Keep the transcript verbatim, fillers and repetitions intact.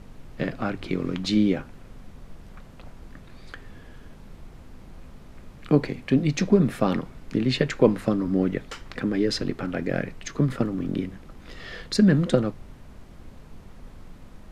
eh, archeologia. Okay, nichukue mfano. Nilishachukua mfano moja kama Yesu alipanda gari. Tuchukue mfano mwingine. Tuseme mtu ana